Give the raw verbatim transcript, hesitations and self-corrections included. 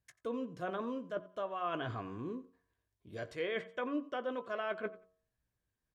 तुम धनं दत्तवानहं यथेष्टं तदनु कलाकृत्